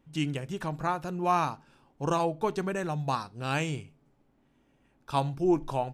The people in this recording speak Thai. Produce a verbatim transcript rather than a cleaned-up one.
จริงอย่างที่คำพระท่านว่าเราก็จะไม่ได้ลำบากไงคำพูดของ